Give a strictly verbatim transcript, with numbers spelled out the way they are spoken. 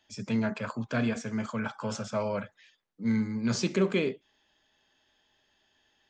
se tenga que ajustar y hacer mejor las cosas ahora. Mm, no sé, creo que